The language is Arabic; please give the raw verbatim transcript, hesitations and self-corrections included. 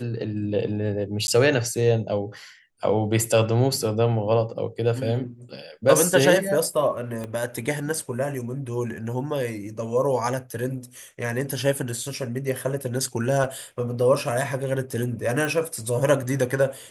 اللي مش سوية نفسيا، او او بيستخدموه استخدام غلط او كده، فاهم؟ مم. طب بس انت شايف يا هي. اسطى ان بقى اتجاه الناس كلها اليومين دول ان هم يدوروا على الترند؟ يعني انت شايف ان السوشيال ميديا خلت الناس كلها ما بتدورش على اي حاجه غير الترند؟ يعني انا شفت ظاهره جديده كده